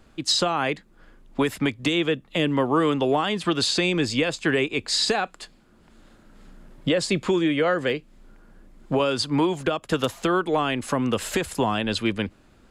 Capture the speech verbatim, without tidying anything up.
side with McDavid and Maroon. The lines were the same as yesterday, except Jesse Puljujärvi was moved up to the third line from the fifth line, as we've been